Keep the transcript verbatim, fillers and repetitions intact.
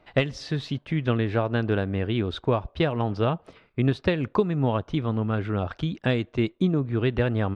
Elle se situe dans les jardins de la mairie au square Pierre Lanza. Une stèle commémorative en hommage au harki a été inaugurée dernièrement.